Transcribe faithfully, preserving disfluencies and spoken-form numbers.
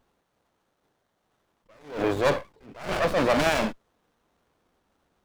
بالظبط، انت عارف اصلا زمان.